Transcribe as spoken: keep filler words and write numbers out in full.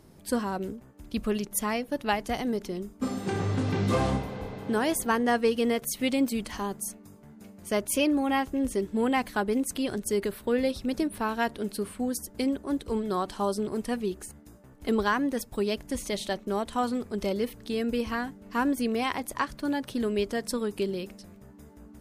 zu haben. Die Polizei wird weiter ermitteln. Neues Wanderwegenetz für den Südharz. Seit zehn Monaten sind Mona Grabinski und Silke Fröhlich mit dem Fahrrad und zu Fuß in und um Nordhausen unterwegs. Im Rahmen des Projektes der Stadt Nordhausen und der Lift GmbH haben sie mehr als achthundert Kilometer zurückgelegt.